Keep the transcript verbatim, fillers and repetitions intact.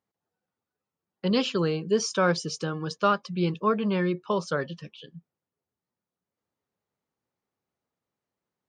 Initially, this star system was thought to be an ordinary pulsar detection.